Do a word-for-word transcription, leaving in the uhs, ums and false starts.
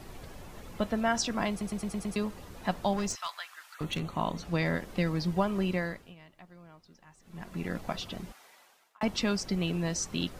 But the masterminds have always felt like group coaching calls where there was one leader and everyone else was asking that leader a question. I chose to name this the